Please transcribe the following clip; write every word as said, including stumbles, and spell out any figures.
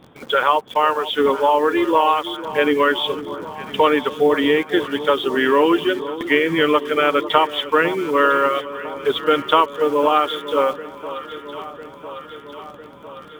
to help farmers who have already lost anywhere from twenty to forty acres because of erosion. Again, you're looking at a tough spring where uh, it's been tough for the last uh,